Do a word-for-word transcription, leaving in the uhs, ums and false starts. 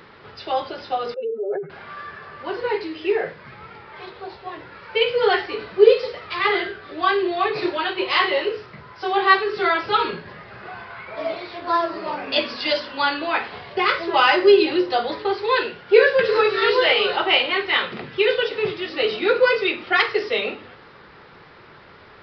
twelve plus twelve is twenty-four. What did I do here? eight plus one. Thank you, Alexi. We just added one more to one of the add-ins. So what happens to our sum? It's just one more. That's why we use doubles plus one. Here's what you're going to do today. Okay, hands down. Here's what you're going to do today. You're going to be practicing